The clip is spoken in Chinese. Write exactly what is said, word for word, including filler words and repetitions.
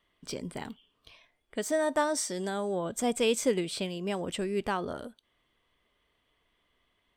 间这样。可是呢当时呢我在这一次旅行里面我就遇到了